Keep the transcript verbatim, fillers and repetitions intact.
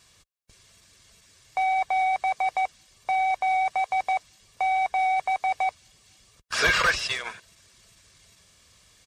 Цифра семь.